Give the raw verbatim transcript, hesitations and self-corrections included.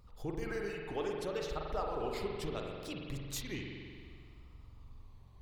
হোটেলের এই কলের জলের স্বাদটা আমার অসহ্য লাগে, কি বিচ্ছিরি!